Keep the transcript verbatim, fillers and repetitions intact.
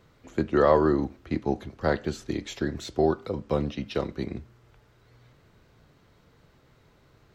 Vidraru people can practice the extreme sport of bungee jumping.